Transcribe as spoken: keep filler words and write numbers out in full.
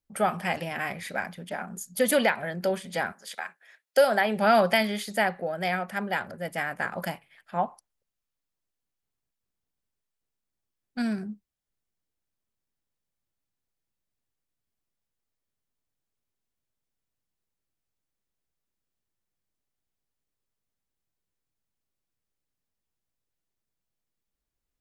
状态恋爱是吧？就这样子，就就两个人都是这样子是吧？都有男女朋友，但是是在国内，然后他们两个在加拿大。OK，好，嗯